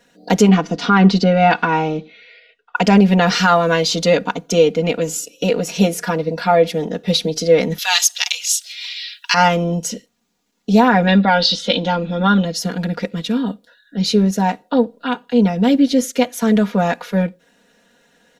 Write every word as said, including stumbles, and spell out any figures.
I didn't have the time to do it. I I don't even know how I managed to do it, but I did. And it was it was his kind of encouragement that pushed me to do it in the first place. And yeah, I remember I was just sitting down with my mum and I just went, I'm going to quit my job. And she was like, oh, uh, you know, maybe just get signed off work for